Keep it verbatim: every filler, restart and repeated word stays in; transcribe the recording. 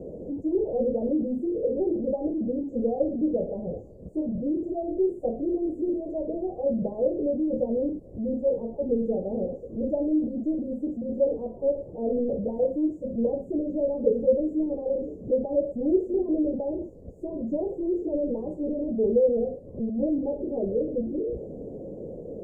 इसलिए और vitamin B six even vitamin B twelve भी करता है। तो बी ट्वेल्व के सप्लीमेंट्स भी दिए जाते हैं और डाइट में भी विटामिन बी ट्वेल्व आपको मिल जाता है। Vitamin B to be six B twelve आपको ड्राई फ्रूट्स नट्स से मिल जाएगा, वेजिटेबल्स में हमारे मिलता है, फ्रूट्स में हमें मिलता है। तो जो फ्रूट्स मैंने लास्ट वीडियो में बोले हैं वो मत खाइए, क्योंकि